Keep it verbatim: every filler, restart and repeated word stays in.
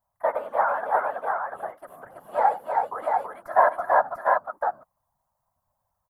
കടയിലെ